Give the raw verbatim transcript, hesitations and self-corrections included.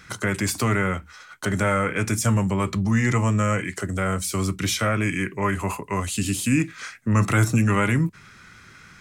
какая-то история, когда эта тема была табуирована, и когда все запрещали, и ой-хо-хо-хи-хи-хи, мы про это не говорим.